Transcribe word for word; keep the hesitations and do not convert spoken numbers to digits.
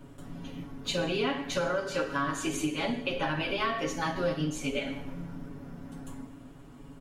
Txoriak txorrotxioka hasi ziren eta abereak esnatu egin ziren.